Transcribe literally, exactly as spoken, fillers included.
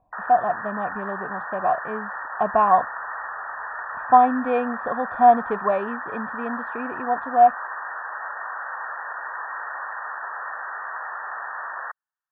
I felt like there might be a little bit more to say about is about finding sort of alternative ways into the industry that you want to work.